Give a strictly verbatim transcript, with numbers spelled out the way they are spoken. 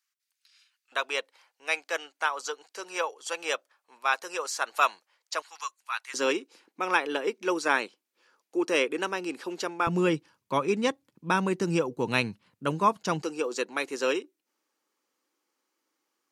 Đặc biệt, ngành cần tạo dựng thương hiệu doanh nghiệp và thương hiệu sản phẩm trong khu vực và thế giới, mang lại lợi ích lâu dài. Cụ thể, đến năm hai nghìn không trăm ba mươi, có ít nhất ba mươi thương hiệu của ngành đóng góp trong thương hiệu dệt may thế giới.